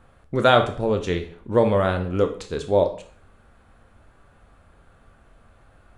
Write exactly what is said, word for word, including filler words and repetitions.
Without apology, Romoran looked at his watch.